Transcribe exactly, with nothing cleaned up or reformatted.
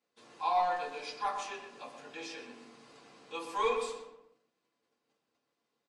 are the destruction of tradition, the fruits